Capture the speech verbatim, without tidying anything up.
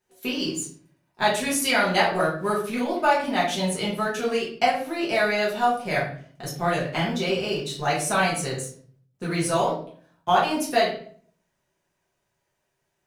Fees. At TruSerum Network, we're fueled by connections in virtually every area of healthcare as part of M J H Life Sciences. The result? Audience-fed